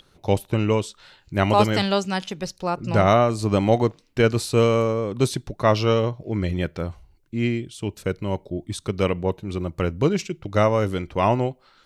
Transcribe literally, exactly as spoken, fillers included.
Костен лос. Няма Костен да ме... лос значи безплатно. Да, за да могат те да, са, да си покажа уменията. И съответно, ако искат да работим за напред бъдеще, тогава евентуално